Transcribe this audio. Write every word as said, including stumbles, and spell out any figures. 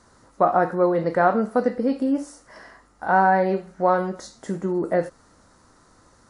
what I grow in the garden for the piggies. I want to do a